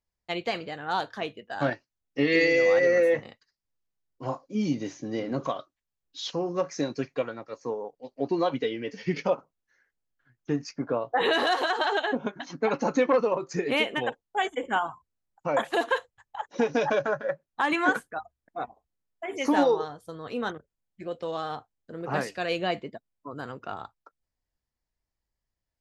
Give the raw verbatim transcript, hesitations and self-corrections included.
なりたいみたいなのは書いてたっていうのはありますね。えー、あ、いいですね。なんか、小学生の時からなんかそう、大人びた夢というか、建築家。なんか建物って結構。え、なんか、大勢さん。はい。ありますか？大勢さんは、その、今の仕事は、その昔から描いてたものなのか。